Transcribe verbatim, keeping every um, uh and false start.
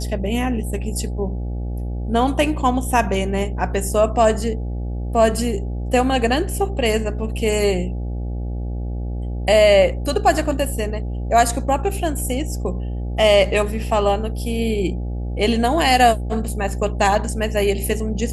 Acho que é bem realista que, tipo, não tem como saber, né? A pessoa pode, pode ter uma grande surpresa, porque é, tudo pode acontecer, né? Eu acho que o próprio Francisco, é, eu vi falando que ele não era um dos mais cotados, mas aí ele fez um